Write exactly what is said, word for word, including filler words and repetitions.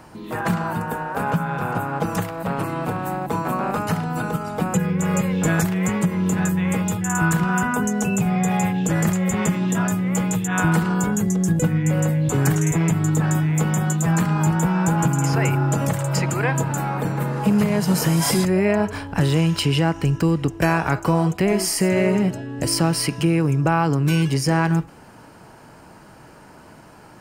Isso aí, segura. E mesmo sem se ver, a gente já tem tudo pra acontecer. É só seguir o embalo, me desarma.